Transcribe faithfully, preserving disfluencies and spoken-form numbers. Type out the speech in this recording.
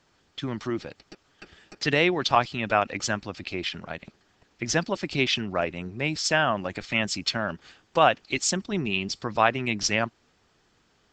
to improve it. Today we're talking about exemplification writing. Exemplification writing may sound like a fancy term, but it simply means providing examples